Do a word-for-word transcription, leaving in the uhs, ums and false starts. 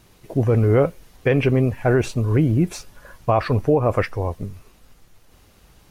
Gouverneur Benjamin Harrison Reeves war schon vorher verstorben.